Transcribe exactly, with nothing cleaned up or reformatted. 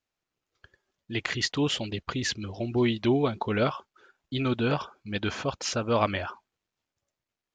Les cristaux sont des prismes rhomboïdaux incolores, inodores mais de forte saveur amère.